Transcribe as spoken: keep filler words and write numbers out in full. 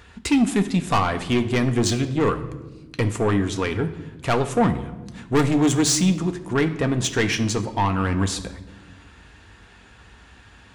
eighteen fifty-five, he again visited Europe, and four years later, California, where he was received with great demonstrations of honor and respect.